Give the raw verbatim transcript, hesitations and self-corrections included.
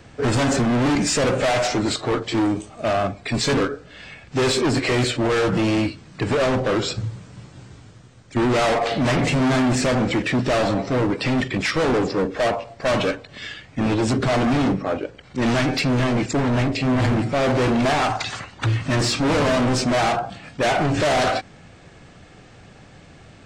presents a unique set of facts for this court to uh, consider. This is a case where the developers, throughout nineteen ninety-seven through two thousand four, retained control over a pro project, and it is a condominium project. In nineteen ninety-four and nineteen ninety-five, they mapped and swore on this map that, in fact,